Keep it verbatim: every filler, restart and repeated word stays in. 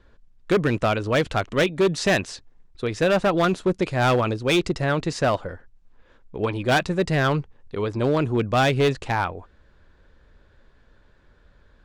Gudbrand thought his wife talked right good sense, so he set off at once with the cow on his way to town to sell her. But when he got to the town, there was no one who would buy his cow.